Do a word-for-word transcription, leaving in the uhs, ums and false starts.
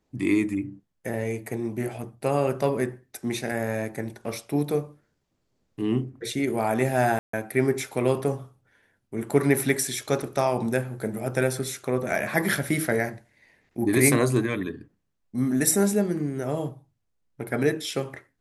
دي ايه دي؟ آه كان بيحطها طبقة، مش آه كانت قشطوطة مم. ماشي، وعليها كريمة شوكولاتة، والكورن فليكس الشوكولاتة بتاعهم ده، وكان بيحط عليها صوص شوكولاتة، يعني حاجة خفيفة يعني. دي لسه وكريم. نازلة دي ولا ايه؟ م- لسه نازلة من اه ما كملتش شهر.